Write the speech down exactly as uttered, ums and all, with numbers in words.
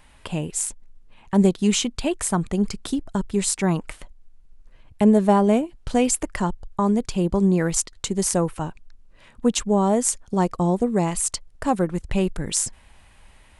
case, and that you should take something to keep up your strength. And the valet placed the cup on the table nearest to the sofa, which was, like all the rest, covered with papers.